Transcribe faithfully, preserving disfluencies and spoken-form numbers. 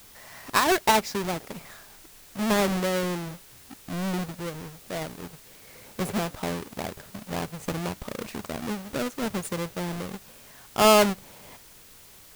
I actually like my main medium family is my po like what I consider my poetry family. That's what I consider family. Um,